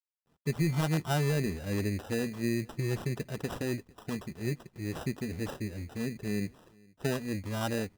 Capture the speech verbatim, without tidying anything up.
If you haven't already, I would encourage you to listen to episode twenty-eight, The Secret History of Great Britain, Kurt Woodbladder,